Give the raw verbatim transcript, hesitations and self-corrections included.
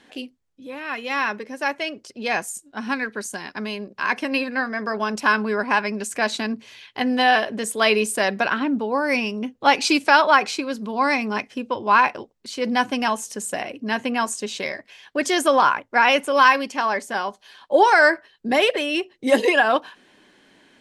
Key. Yeah, yeah, because I think, yes, a hundred percent. I mean, I can even remember one time we were having discussion and the this lady said, but I'm boring. Like she felt like she was boring. Like people, why she had nothing else to say, nothing else to share, which is a lie, right? It's a lie we tell ourselves. Or maybe, you, you know,